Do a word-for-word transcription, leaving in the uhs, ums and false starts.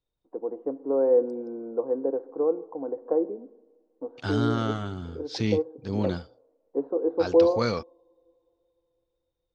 Por ejemplo, el, los Elder Scrolls, como el Skyrim. No sé ah, si, sí, de una. Eso, eso Alto juego.